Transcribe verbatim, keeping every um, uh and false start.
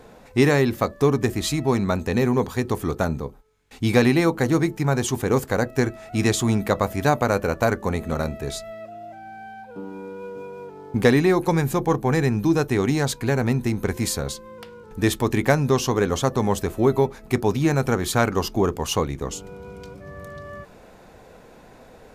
Era el factor decisivo en mantener un objeto flotando, y Galileo cayó víctima de su feroz carácter y de su incapacidad para tratar con ignorantes. Galileo comenzó por poner en duda teorías claramente imprecisas, despotricando sobre los átomos de fuego que podían atravesar los cuerpos sólidos.